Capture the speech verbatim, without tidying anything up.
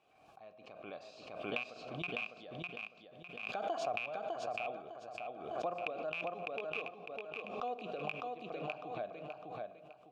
Ayat tiga belas, tiga belas berbunyi kata Samuel, kata Samuel, perbuatan perbuatan bodoh, engkau tidak engkau tidak Tuhan, Tuhan.